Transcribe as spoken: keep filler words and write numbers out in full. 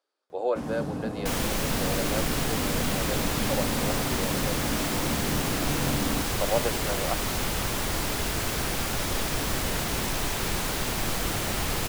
وهو الباب الذي يكون العلماء طبعا فرد الإمام أحمد